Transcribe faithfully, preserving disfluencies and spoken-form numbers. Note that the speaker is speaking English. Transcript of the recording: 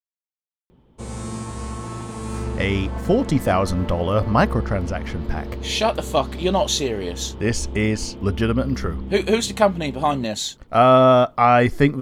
A forty thousand dollars microtransaction pack. Shut the fuck, you're not serious. This is legitimate and true. Who, who's the company behind this? Uh, I think